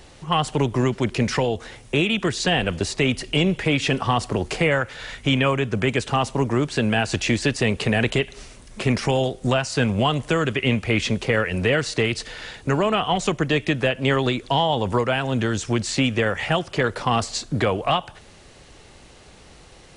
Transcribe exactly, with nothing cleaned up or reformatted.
Hospital Group would control eighty percent of the state's inpatient hospital care. He noted the biggest hospital groups in Massachusetts and Connecticut control less than one-third of inpatient care in their states. Noronha also predicted that nearly all of Rhode Islanders would see their health care costs go up.